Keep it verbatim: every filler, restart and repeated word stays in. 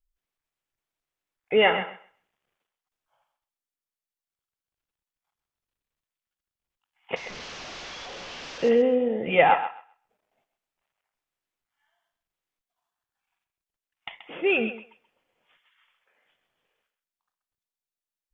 Yeah. Uh, yeah. Sim,